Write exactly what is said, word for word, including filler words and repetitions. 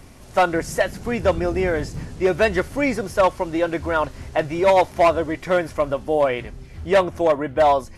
Thunder sets free the Mjolnirs, the Avenger frees himself from the underground, and the All-Father returns from the void. Young Thor rebels,